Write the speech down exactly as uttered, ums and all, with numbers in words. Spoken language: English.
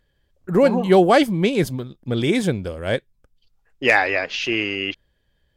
Rowan, oh. your wife May is Mal- Malaysian though, right? Yeah, yeah. She